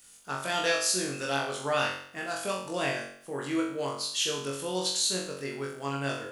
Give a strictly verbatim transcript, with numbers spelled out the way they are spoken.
I found out soon that I was right, and I felt glad, for you at once showed the fullest sympathy with one another.